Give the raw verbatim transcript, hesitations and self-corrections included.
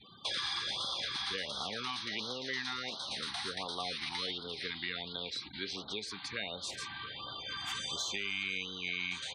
Yeah, I don't know if you can hear me or not. I'm not sure how loud the noise is going to be on this. This is just a test to see